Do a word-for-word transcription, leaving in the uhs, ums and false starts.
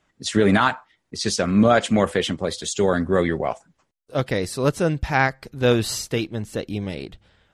It's really not. It's just a much more efficient place to store and grow your wealth. Okay, so let's unpack those statements that you made.